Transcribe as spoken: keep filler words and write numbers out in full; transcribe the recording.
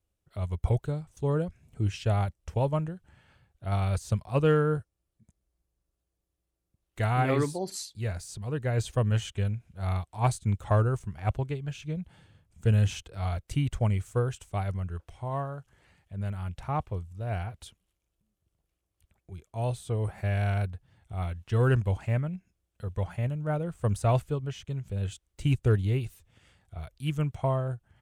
of Apoka, Florida, who shot twelve under. Uh, some other guys. Notables? Yes, some other guys from Michigan. Uh, Austin Carter from Applegate, Michigan, finished uh, T twenty-first, five under par. And then on top of that, we also had uh, Jordan Bohannon, or Bohannon rather, from Southfield, Michigan, finished T thirty-eighth, uh, even par.